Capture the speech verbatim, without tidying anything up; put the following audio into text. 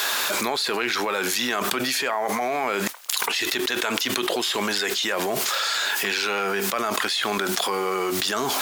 Non, c'est vrai que je vois la vie un peu différemment. J'étais peut-être un petit peu trop sur mes acquis avant et je n'avais pas l'impression d'être bien.